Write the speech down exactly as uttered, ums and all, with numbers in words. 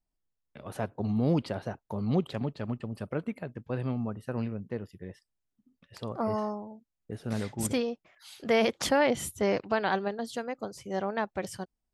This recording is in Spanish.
O sea, con mucha, o sea, con mucha, mucha, mucha, mucha práctica, te puedes memorizar un libro entero si querés. Eso es, Oh, es una locura. sí, de hecho, este, bueno, al menos yo me considero una persona